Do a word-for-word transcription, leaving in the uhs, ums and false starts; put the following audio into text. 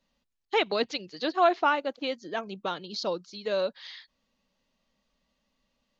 它也不会禁止，就是它会发一个贴纸让你把你手机的